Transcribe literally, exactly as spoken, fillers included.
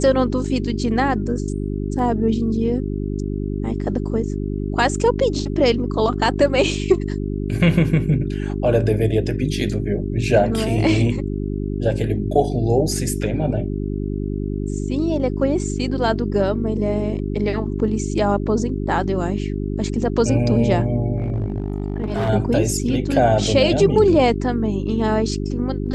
eu não duvido de nada, sabe? Hoje em dia, ai, cada coisa. Quase que eu pedi pra ele me colocar também. Olha, deveria ter pedido, viu? Já não que, é? já que ele burlou o sistema, né? Sim, ele é conhecido lá do Gama. Ele é, ele é um policial aposentado, eu acho. Acho que ele se aposentou hum... já. Ele é ah, bem conhecido. Tá explicado, cheio né, de amiga? Mulher também. E eu acho que uma